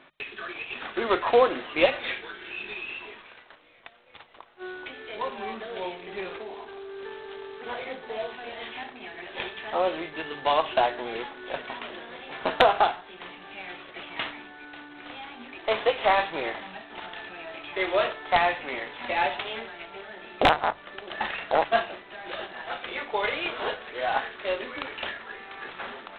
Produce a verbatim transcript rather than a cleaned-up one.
We recording, bitch. What moves will we do? Oh, we did the boss hack move. Hey, say Cashmere. Say what? Cashmere. Cashmere? Are you recording? Yeah. Yeah, this is